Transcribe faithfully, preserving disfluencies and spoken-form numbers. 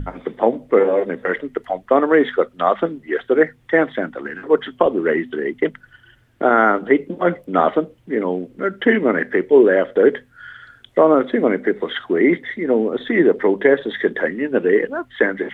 And the pump, or ordinary person, the pump on him, he's got nothing yesterday, ten cent a litre, which is probably raised today again. Um, heating oil, nothing. You know, there are too many people left out. There are too many people squeezed. You know, I see the protest is continuing today, and that sends a